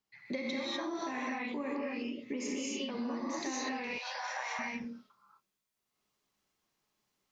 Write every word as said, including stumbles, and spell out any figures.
The Jungle Fire four received a one-star rating online.